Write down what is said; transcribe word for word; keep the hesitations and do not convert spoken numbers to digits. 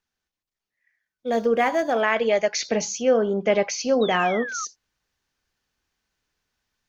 La durada de l'àrea d'expressió i interacció orals